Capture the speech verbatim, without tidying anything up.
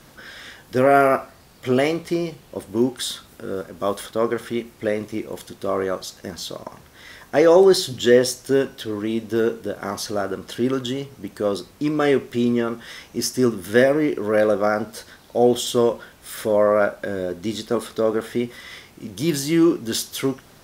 There are plenty of books uh, about photography, plenty of tutorials and so on. I always suggest uh, to read uh, the Ansel Adams trilogy, because in my opinion it's still very relevant also for uh, uh, digital photography. It gives you the, stru